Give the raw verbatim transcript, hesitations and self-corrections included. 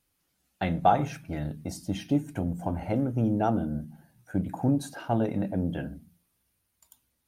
Ein Beispiel ist die Stiftung von Henry Nannen für die Kunsthalle in Emden.